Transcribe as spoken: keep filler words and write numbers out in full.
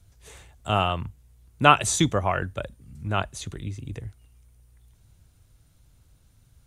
Um, not super hard, but not super easy either.